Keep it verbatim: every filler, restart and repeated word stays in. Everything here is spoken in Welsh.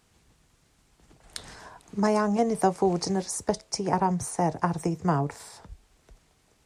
Mae angen iddo fod yn yr ysbyty ar amser ar ddydd Mawrth.